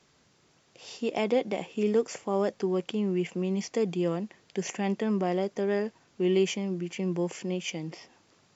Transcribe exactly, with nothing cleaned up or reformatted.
he added that he looks forward to working with Minister Dion to strengthen bilateral relations between both nations.